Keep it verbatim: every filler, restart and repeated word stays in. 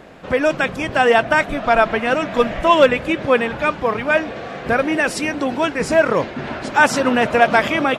Pelota quieta de ataque para Peñarol con todo el equipo en el campo rival. Termina siendo un gol de Cerro. Hacen una estratagema.